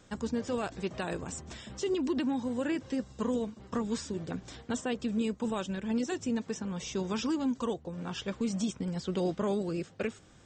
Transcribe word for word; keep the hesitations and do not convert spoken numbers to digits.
Кузнецова, вітаю вас. Сьогодні будемо говорити про правосуддя. На сайті однієї поважної організації написано, що важливим кроком на шляху здійснення судово-правової